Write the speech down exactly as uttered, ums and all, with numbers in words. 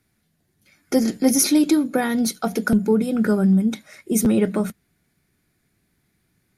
The legislative branch of the Cambodian government is made up of